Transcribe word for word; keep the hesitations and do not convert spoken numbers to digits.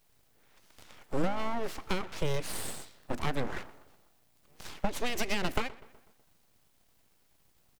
Love at peace with everyone. Which means again, if I